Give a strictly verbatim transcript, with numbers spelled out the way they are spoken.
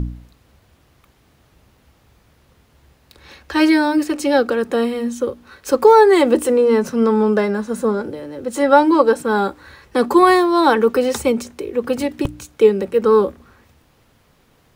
会場の大きさ違うから大変そう。そこはね別にねそんな問題なさそうなんだよね。別に番号がさ、なんか公園はろくじゅっセンチってろくじゅうピッチって言うんだけど、